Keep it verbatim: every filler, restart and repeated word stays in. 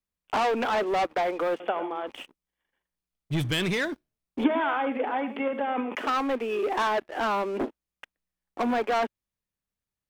Oh, no, I love Bangor so much. You've been here? Yeah, I, I did um, comedy at, um, oh my gosh,